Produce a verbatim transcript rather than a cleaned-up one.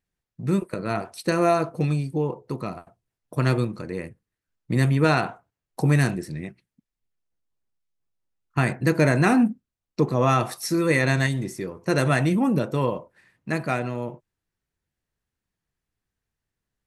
文化が、北は小麦粉とか粉文化で、南は米なんですね。はい。だから、なんとかは普通はやらないんですよ。ただ、まあ、日本だと、なんかあの、